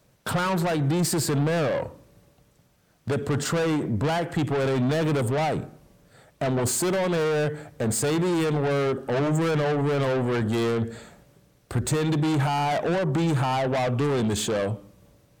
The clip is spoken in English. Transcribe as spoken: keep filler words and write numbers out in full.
Clowns like Desus and Mero that portray black people in a negative light and will sit on air and say the N-word over and over and over again, pretend to be high or be high while doing the show,